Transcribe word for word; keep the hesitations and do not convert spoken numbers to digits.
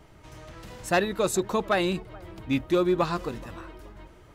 शारीरिक सुख पाई द्वितीय विवाह करदेला।